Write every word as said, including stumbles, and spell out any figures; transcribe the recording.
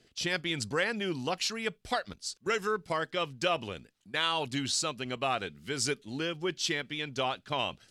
Champion's brand new luxury apartments, River Park of Dublin. Now do something about it. Visit live with champion dot com.